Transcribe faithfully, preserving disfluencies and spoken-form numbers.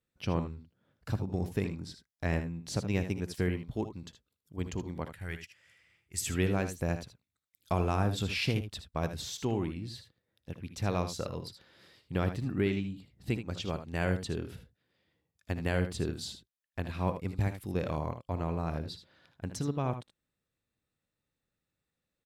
on a couple more things. And something I think that's very important when talking about courage is to realize that our lives are shaped by the stories that we tell ourselves. You know, I didn't really think much about narrative and narratives and how impactful they are on our lives until about